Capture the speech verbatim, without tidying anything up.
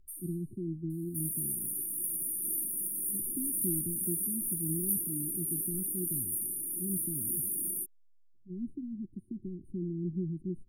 but also very unfair. It seems to me that the address of a Matthew is a ghostly dark, unfair. Why should I have to seek out someone who has